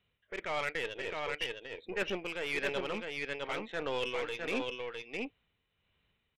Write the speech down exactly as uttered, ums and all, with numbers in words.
మీరు కావాలంటే ఏదైనా కావాలంటే ఏదైనా ఇంకా సింపుల్ గా ఈ విధంగా మనం ఈ విధంగా ఫంక్షన్ ఓవర్లోడింగ్ ని ఓవర్లోడింగ్ ని